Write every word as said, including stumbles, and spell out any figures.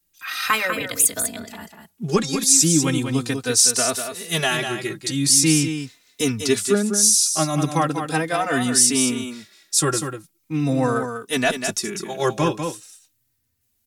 higher, higher rate of civilian death. What do you, what do you see, see when you when look you at this stuff, stuff in aggregate? aggregate? Do you see indifference on, on the part of the Pentagon, or are you seeing sort of, sort of more ineptitude, or both? Or both?